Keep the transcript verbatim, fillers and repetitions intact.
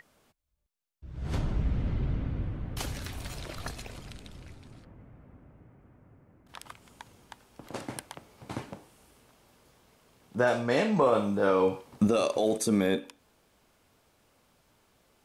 That man bun, though. The ultimate